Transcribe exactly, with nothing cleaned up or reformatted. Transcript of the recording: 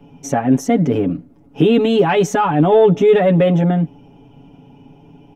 and said to him, Hear me, Asa, and all Judah and Benjamin.